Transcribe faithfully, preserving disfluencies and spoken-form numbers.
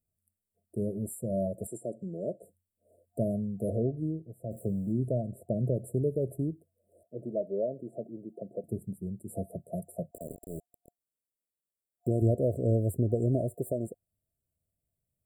der ist, äh, das ist halt ein Nerd. Dann der Hoagie ist halt so ein mega entspannter, chilliger Typ. Und die Laverne, die ist halt irgendwie komplett durch den Wind, die ist halt verpackt, verpackt. Ja, die hat auch, äh, was mir bei ihr mal aufgefallen ist,